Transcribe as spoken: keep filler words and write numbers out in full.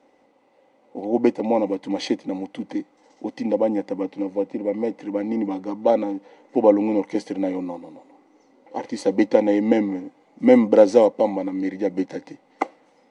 okobeta mwana bato machete na motute otinda banyata bato na voiture ba maître ba nini ba gabana po balongo orchestre na yo non non non artiste abeta na même même braza wa pamba na mérida betate